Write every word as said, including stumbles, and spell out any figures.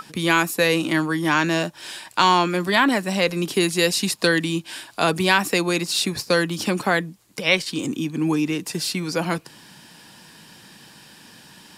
Beyonce and Rihanna. Um, and Rihanna hasn't had any kids yet. She's thirty. Uh, Beyonce waited till she was thirty. Kim Kardashian even waited till she was in her